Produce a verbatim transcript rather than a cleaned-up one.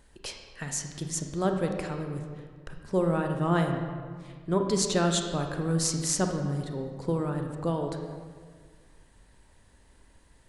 Acid gives a blood red colour with perchloride of iron, not discharged by corrosive sublimate or chloride of gold.